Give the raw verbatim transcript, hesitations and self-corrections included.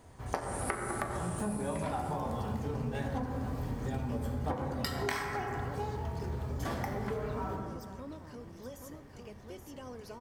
엄청 매우면 아빠가 안 주는데 그냥 뭐 적당히. Use promo code LISTEN to get fifty dollars off.